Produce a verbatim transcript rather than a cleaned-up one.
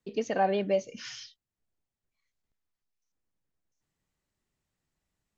Hay que cerrar diez veces.